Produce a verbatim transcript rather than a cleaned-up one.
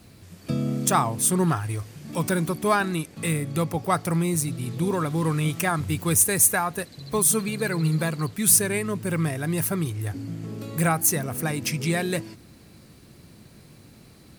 Ciao, sono Mario. Ho trentotto anni e dopo quattro mesi di duro lavoro nei campi quest'estate posso vivere un inverno più sereno per me e la mia famiglia. Grazie alla Fly C G I L